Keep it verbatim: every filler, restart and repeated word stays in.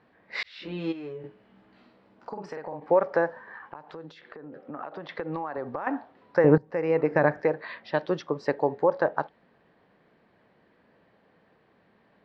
și cum se comportă atunci când, atunci când nu are bani, tărie de caracter, și atunci cum se comportă atunci